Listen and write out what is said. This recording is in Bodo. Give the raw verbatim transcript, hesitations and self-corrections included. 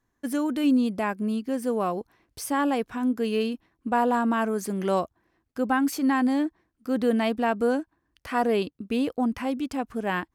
गोजौ दैनि दागनि गोजौआव फिसा लाइफां गैयै बाला मारुजोंल', गोबांसिनानो गोदोनायब्लाबो थारै बे अन्थाइ बिथाफोरा